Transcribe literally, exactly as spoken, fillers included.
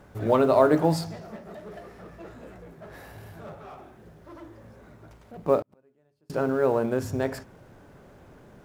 One of the articles. But, but again, it's just unreal. And this next